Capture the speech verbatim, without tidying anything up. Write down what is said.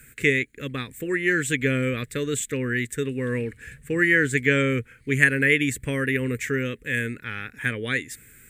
kick about four years ago. I'll tell this story to the world. Four years ago, we had an eighties party on a trip, and I had a white